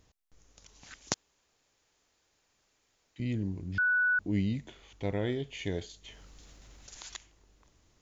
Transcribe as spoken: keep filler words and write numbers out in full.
фильм джон уик вторая часть